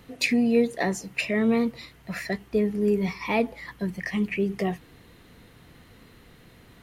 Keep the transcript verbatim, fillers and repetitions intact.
Two years as chairman, effectively the head of the country's government.